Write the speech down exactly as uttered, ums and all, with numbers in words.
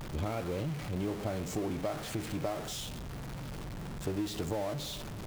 the hardware, and you're paying forty bucks, fifty bucks for this device,